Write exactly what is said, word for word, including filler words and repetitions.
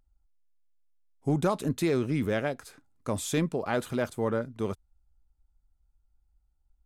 Hoe dat in theorie werkt, kan simpel uitgelegd worden door het